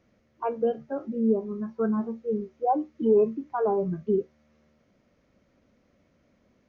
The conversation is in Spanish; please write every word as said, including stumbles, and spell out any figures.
Alberto vivía en una zona residencial idéntica a la de Matías.